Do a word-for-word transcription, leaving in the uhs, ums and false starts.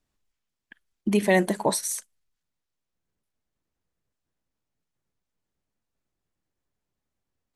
diferentes cosas.